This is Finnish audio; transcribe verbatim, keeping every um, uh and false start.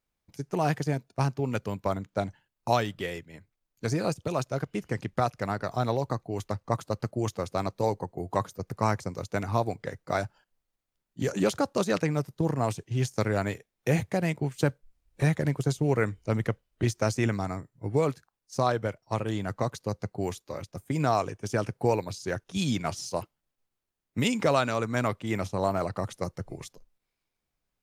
Sitten tullaan ehkä siihen vähän tunnetumpaan nyt tämän iGameen. Ja siellä sitten pelasi aika pitkänkin pätkän aika, aina lokakuusta kaksituhattakuusitoista aina toukokuun kaksituhattakahdeksantoista ennen Havun keikkaa. Ja, ja jos katsoo sieltäkin noita turnaushistoriaa, niin ehkä, niinku se, ehkä niinku se suurin, tai mikä pistää silmään, on World Cyber Arena kaksituhattakuusitoista, finaalit ja sieltä kolmas sija Kiinassa. Minkälainen oli meno Kiinassa Lanella kaksituhattakuusitoista?